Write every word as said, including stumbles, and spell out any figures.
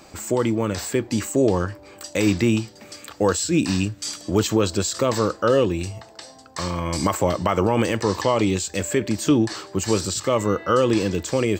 forty-one and fifty-four A D or C E, which was discovered early, um, my fault, by the Roman Emperor Claudius in fifty-two, which was discovered early in the twentieth